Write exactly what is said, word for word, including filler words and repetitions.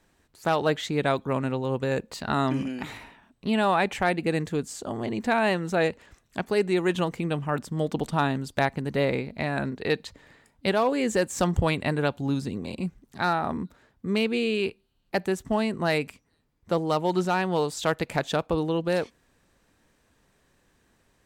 felt like she had outgrown it a little bit. Um, mm-hmm. You know, I tried to get into it so many times. I I played the original Kingdom Hearts multiple times back in the day, and it it always at some point ended up losing me. Um, maybe at this point, like, the level design will start to catch up a little bit.